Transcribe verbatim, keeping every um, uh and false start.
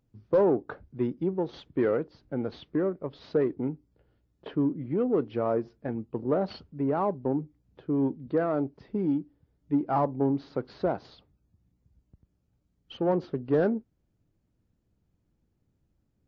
invoke the evil spirits and the spirit of Satan to eulogize and bless the album to guarantee the album's success. So once again,